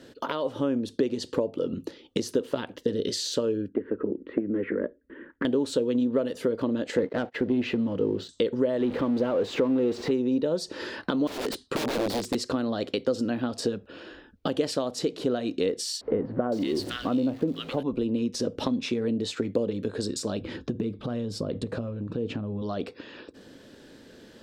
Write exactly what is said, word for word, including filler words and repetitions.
out-of-home's biggest problem is the fact that it is so difficult to measure it. And also, when you run it through econometric attribution models, it rarely comes out as strongly as T V does. And one of its problems is this kind of like, it doesn't know how to, I guess, articulate its its value. I mean, I think it probably needs a punchier industry body, because it's like the big players like Deco and Clear Channel will like